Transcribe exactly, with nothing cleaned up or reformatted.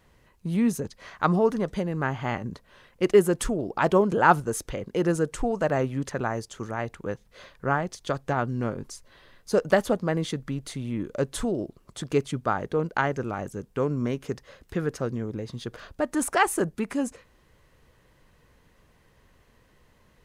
Use it. I'm holding a pen in my hand. It is a tool. I don't love this pen. It is a tool that I utilize to write with, right? Jot down notes. So that's what money should be to you, a tool to get you by. Don't idolize it. Don't make it pivotal in your relationship. But discuss it, because